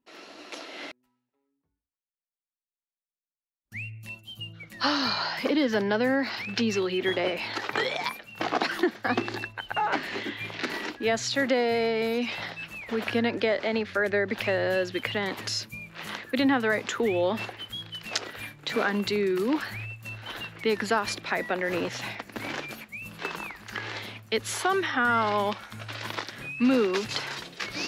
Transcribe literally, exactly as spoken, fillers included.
It is another diesel heater day. Yesterday we couldn't get any further because we couldn't, we didn't have the right tool to undo the exhaust pipe underneath. It somehow moved